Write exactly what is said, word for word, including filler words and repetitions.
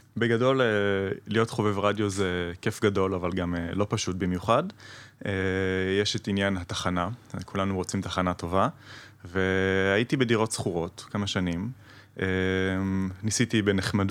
בגדול, להיות חובב רדיו זה כיף גדול, אבל גם לא פשוט במיוחד. יש את עניין התחנה, כולנו רוצים תחנה טובה, והייתי בדירות סחורות כמה שנים. ניסיתי בנחמדות,